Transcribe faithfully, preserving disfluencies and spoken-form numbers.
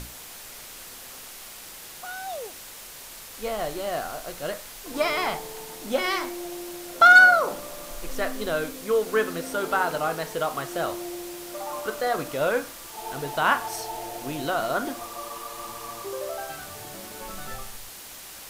Oh! Yeah, yeah, I, I got it. Yeah! Yeah! Oh! Except, you know, your rhythm is so bad that I mess it up myself. But there we go. And with that, we learn...